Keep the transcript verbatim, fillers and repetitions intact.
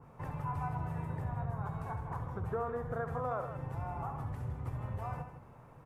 Sejoli Traveler.